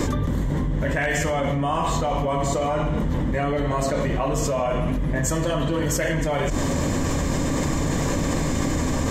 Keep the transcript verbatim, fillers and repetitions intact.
Okay, so I've masked up one side, now I've got to mask up the other side, and sometimes doing the second side is